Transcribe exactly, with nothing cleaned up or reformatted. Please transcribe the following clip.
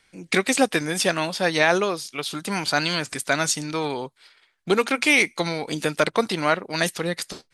Creo que es la tendencia, ¿no? O sea, ya los, los últimos animes que están haciendo, bueno, creo que como intentar continuar una historia que